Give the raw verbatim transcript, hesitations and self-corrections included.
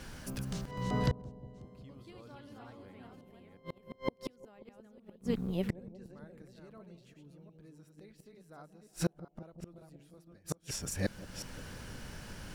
Grandes marcas geralmente usam empresas terceirizadas para produzir suas peças.